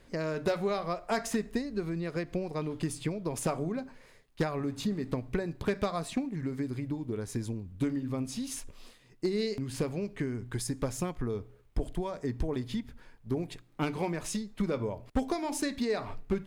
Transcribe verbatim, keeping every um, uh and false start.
euh, d'avoir accepté de venir répondre à nos questions dans Ça roule, car le team est en pleine préparation du lever de rideau de la saison deux mille vingt-six, et nous savons que, que c'est pas simple pour toi et pour l'équipe, donc un grand merci tout d'abord. Pour commencer, Pierre, peux-tu